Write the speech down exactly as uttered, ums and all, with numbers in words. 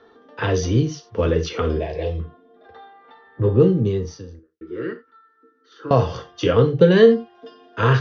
Aziz bolajonlarim, bugun men sizlarga Sohibjon bilan